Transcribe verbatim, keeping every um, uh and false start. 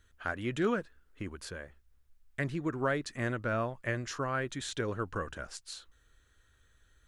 "How do you do it?" he would say. And he would write Annabelle and try to still her protests.